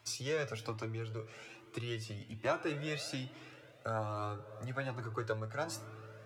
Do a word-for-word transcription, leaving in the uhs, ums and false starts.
Это что-то между третьей и пятой версией. Непонятно, какой там экран